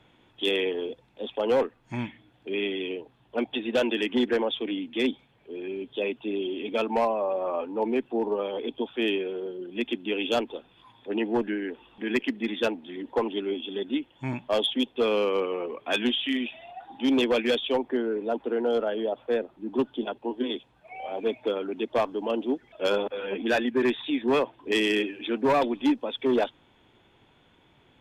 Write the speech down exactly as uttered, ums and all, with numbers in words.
qui est espagnol, mm. et un président délégué, Ibrahima Sori Gueye, euh, qui a été également euh, nommé pour euh, étoffer euh, l'équipe dirigeante au niveau de, de l'équipe dirigeante, du, comme je, le, je l'ai dit. Mm. Ensuite, euh, à l'issue d'une évaluation que l'entraîneur a eu à faire du groupe qu'il a trouvé avec euh, le départ de Mandjou, euh, il a libéré six joueurs. Et je dois vous dire, parce qu'il y a